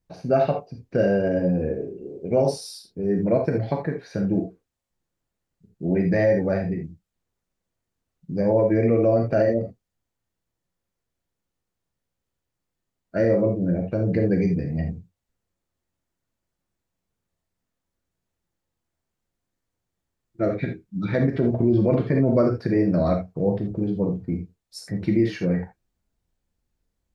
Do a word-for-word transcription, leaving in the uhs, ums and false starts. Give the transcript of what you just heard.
بس ده حطت آه، راس مرات المحقق في صندوق واداها له بقى هدية. ده هو بيقول له لو انت ايوه. ايوه برضه من الافلام الجامده جدا يعني. انا بحب بحب توم كروز برضه، فيلم بالت ترين لو عارف، هو توم كروز برضه فيه بس كان كبير شويه.